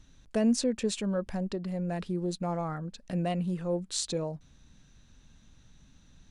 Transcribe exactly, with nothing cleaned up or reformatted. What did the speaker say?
Then Sir Tristram repented him that he was not armed, and then he hoved still.